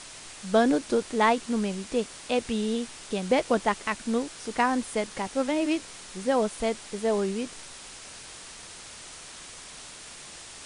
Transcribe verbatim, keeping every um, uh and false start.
Ban nou tout like nou merite. Et puis, kenbe kontak ak nou sou quarante-sept quatre-vingt-huit zéro sept zéro huit